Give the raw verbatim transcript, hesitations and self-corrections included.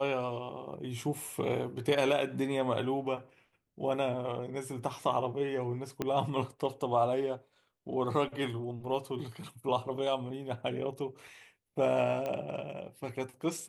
يشوف بتاع لا الدنيا مقلوبة، وانا نازل تحت عربية والناس كلها عمالة تطبطب عليا، والراجل ومراته اللي كانوا في العربية عمالين يعيطوا. ف... فكانت قصة